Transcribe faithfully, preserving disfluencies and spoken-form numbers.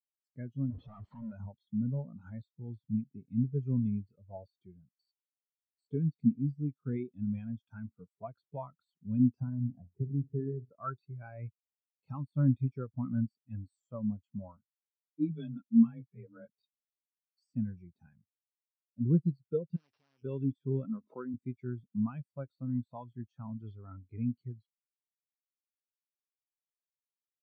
scheduling platform that helps middle and high schools meet the individual needs of all students. Students can easily create and manage time for flex blocks, win time, activity periods, R T I, counselor and teacher appointments, and so much more. Even my favorite, Synergy Time. And with its built-in accountability tool and reporting features, MyFlex Learning solves your challenges around getting kids